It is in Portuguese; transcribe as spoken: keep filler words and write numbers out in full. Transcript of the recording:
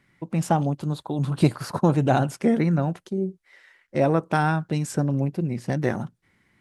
Vou pensar muito nos, co- no que que os convidados querem, não, porque ela tá pensando muito nisso, é dela.